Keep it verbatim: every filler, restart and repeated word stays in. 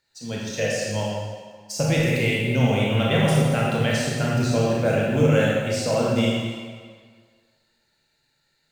Se noi dicessimo: "Sapete che noi non abbiamo soltanto messo tanti soldi per ridurre i soldi"